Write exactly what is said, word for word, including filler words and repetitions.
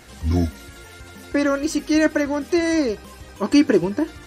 No. Pero ni siquiera pregunté. Ok, pregunta.